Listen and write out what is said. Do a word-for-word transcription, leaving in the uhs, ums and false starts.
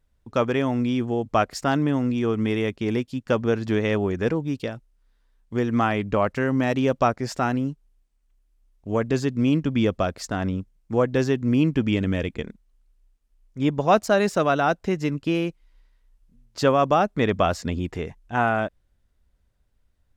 कब्रें होंगी वो पाकिस्तान में होंगी और मेरे अकेले की कब्र जो है वो इधर होगी क्या? Will my daughter marry a Pakistani? What does it mean to be a Pakistani? What does it mean to be an American? ये बहुत सारे सवालात थे जिनके जवाबात मेरे पास नहीं थे. uh,